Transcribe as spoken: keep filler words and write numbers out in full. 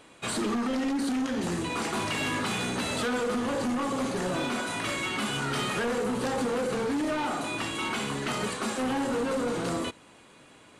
Serene, serene, c'è una giornata, per il muchacho ese día,